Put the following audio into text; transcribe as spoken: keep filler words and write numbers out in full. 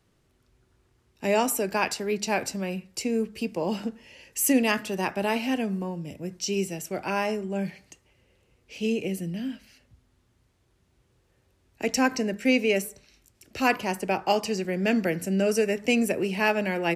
I also got to reach out to my two people soon after that, but I had a moment with Jesus where I learned He is enough. I talked in the previous podcast about altars of remembrance, and those are the things that we have in our life